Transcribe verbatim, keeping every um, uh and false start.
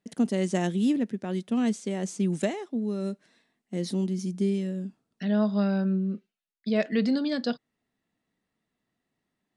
Quand elles arrivent, la plupart du temps, c'est assez ouvert ou euh, elles ont des idées euh... Alors, il euh, y a le dénominateur